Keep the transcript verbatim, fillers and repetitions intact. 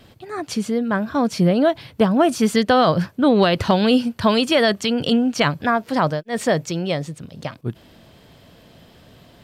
那其实蛮好奇的，因为两位其实都有入围同一同一届的金鹰奖，那不晓得那次的经验是怎么样？